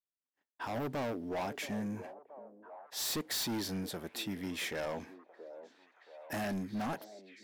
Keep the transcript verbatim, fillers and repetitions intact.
How about watching six seasons of a T V show and not